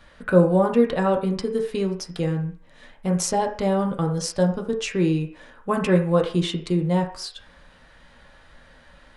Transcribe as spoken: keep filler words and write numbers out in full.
Urko wandered out into the fields again and sat down on the stump of a tree, wondering what he should do next.